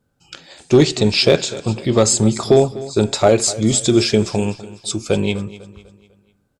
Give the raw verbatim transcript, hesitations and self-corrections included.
Durch den Chat und übers Mikro sind teils wüste Beschimpfungen zu vernehmen.